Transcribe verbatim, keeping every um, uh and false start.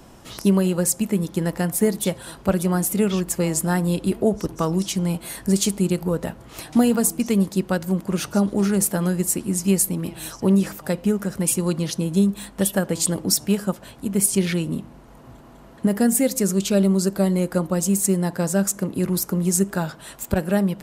И мои воспитанники на концерте продемонстрируют свои знания и опыт, полученные за четыре года. Мои воспитанники по двум кружкам уже становятся известными. У них в копилках на сегодняшний день достаточно успехов и достижений. На концерте звучали музыкальные композиции на казахском и русском языках в программе